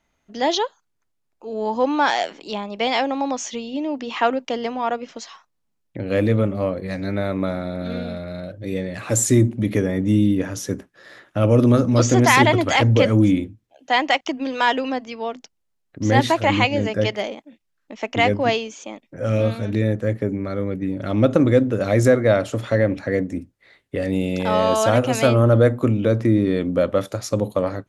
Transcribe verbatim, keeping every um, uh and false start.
دبلجة. وهم يعني باين قوي ان هم مصريين وبيحاولوا يتكلموا عربي فصحى. غالبا اه يعني انا ما امم. يعني حسيت بكده، يعني دي حسيتها. انا برضو ما- بص، مارتن ميستري تعالى كنت بحبه نتأكد. قوي. تعالى نتأكد من المعلومة دي برضه. بس انا ماشي، فاكرة حاجة خلينا زي كده نتأكد. يعني. فاكراها بجد. كويس يعني. اه امم. خلينا نتأكد من المعلومة دي. عامة بجد عايز ارجع اشوف حاجة من الحاجات دي. يعني اه، وانا ساعات مثلا كمان. وانا باكل دلوقتي ب- بفتح سابق ولا حاجة.